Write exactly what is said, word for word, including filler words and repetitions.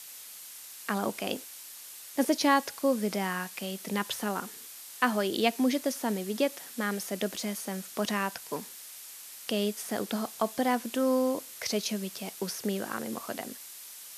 Ale OK. Na začátku videa Kate napsala: Ahoj, jak můžete sami vidět, mám se dobře, jsem v pořádku. Kate se u toho opravdu křečovitě usmívá mimochodem.